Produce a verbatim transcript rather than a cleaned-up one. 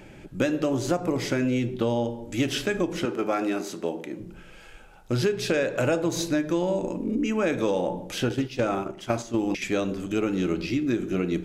będą zaproszeni do wiecznego przebywania z Bogiem. Życzę radosnego, miłego przeżycia czasu świąt w gronie rodziny, w gronie